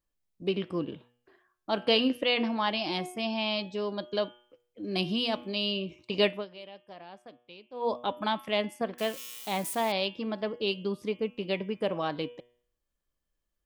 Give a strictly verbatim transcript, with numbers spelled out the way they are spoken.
बिल्कुल। और कई फ्रेंड हमारे ऐसे हैं जो मतलब नहीं अपनी टिकट वगैरह करा सकते, तो अपना फ्रेंड सर्कल ऐसा है कि मतलब एक दूसरे की टिकट भी करवा लेते हैं।